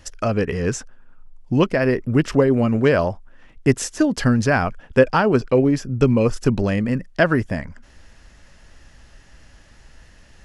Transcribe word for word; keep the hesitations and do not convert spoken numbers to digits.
of it is, look at it which way one will, it still turns out that I was always the most to blame in everything.